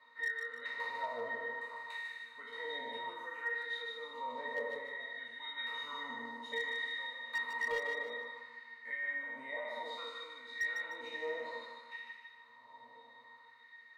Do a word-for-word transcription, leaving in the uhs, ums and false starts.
here in Macon, which contains two refrigeration systems, a makeup tank, and one that's true stainless steel tray. And the axle system is in this unit.